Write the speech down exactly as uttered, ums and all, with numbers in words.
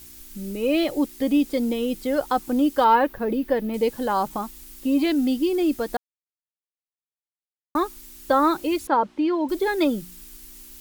में उत्तरी चेन्नई च अपनी कार खड़ी करने दे खलाफ आं की जे मिगी नेईं पता तां एह् साबती होग जां नेईं।